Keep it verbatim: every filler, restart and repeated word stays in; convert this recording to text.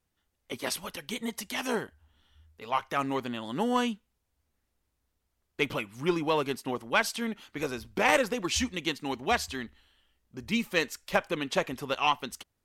And guess what? They're getting it together. They locked down Northern Illinois. They played really well against Northwestern because as bad as they were shooting against Northwestern, the defense kept them in check until the offense